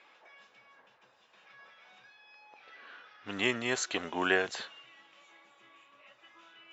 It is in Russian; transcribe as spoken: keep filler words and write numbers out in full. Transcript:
Мне не с кем гулять.